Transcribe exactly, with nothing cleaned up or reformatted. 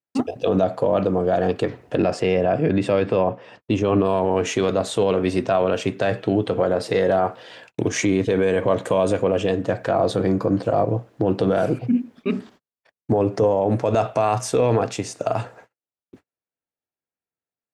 Si mettevano d'accordo magari anche per la sera. Io di solito di giorno uscivo da solo, visitavo la città e tutto, poi la sera uscite, bere qualcosa con la gente a caso che incontravo. Molto bello. Molto un po' da pazzo, ma ci sta.